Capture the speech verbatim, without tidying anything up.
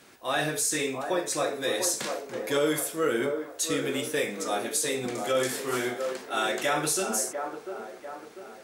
I have seen points like this go through too many things. I have seen them go through uh, gambesons,